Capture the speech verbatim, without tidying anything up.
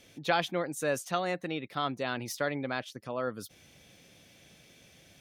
Josh Norton says, tell Anthony to calm down. He's starting to match the color of his